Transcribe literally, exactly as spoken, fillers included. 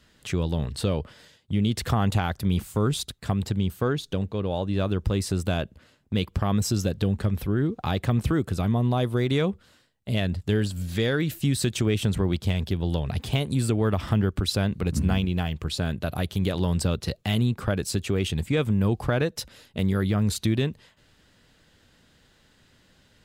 you alone. So you need to contact me first. Come to me first. Don't go to all these other places that make promises that don't come through. I come through because I'm on live radio, and there's very few situations where we can't give a loan. I can't use the word one hundred percent, but it's mm-hmm. ninety-nine percent that I can get loans out to any credit situation. If you have no credit and you're a young student,